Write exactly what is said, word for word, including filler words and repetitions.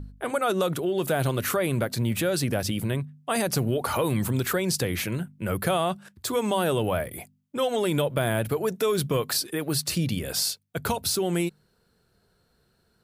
And when I lugged all of that on the train back to New Jersey that evening, I had to walk home from the train station, no car, to a mile away. Normally not bad, but with those books, it was tedious. A cop saw me